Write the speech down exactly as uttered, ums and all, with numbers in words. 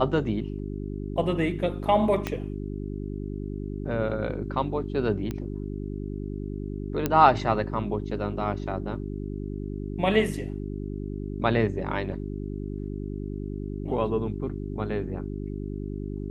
Ada değil. Ada değil. Ka- Kamboçya. Ee, Kamboçya da değil. Böyle daha aşağıda, Kamboçya'dan daha aşağıda. Malezya. Malezya aynen. Kuala Lumpur, Malezya.